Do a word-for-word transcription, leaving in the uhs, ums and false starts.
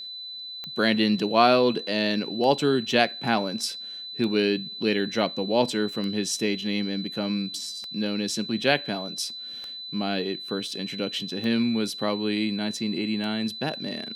Brandon DeWild, and Walter Jack Palance, who would later drop the Walter from his stage name and become known as simply Jack Palance. My first introduction to him was probably nineteen eighty-nine's Batman.